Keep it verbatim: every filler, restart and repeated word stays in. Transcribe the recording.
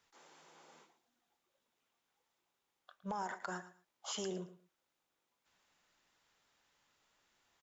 марка фильм